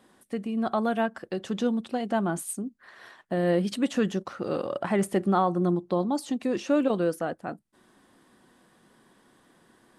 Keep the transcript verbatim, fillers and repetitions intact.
istediğini alarak e, çocuğu mutlu edemezsin. E, hiçbir çocuk e, her istediğini aldığında mutlu olmaz. Çünkü şöyle oluyor zaten.